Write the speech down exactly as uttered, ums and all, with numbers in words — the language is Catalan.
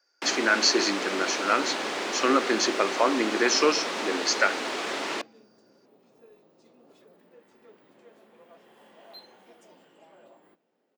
Les finances internacionals són la principal font d'ingressos de l'Estat.